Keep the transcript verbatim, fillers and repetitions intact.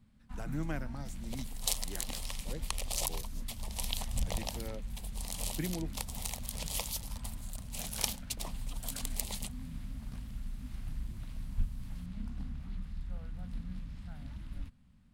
Dar nu mi-a rămas nimic de acasă, corect? Adică, primul lucru.